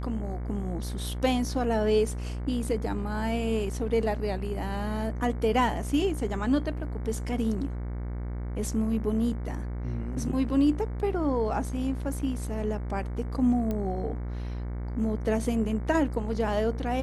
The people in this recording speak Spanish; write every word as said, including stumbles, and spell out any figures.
como, como suspenso a la vez y se llama eh, sobre la realidad alterada, ¿sí? Se llama No te preocupes, cariño. Es muy bonita, mm. es muy bonita, pero hace énfasis a la parte como, como trascendental, como ya de otra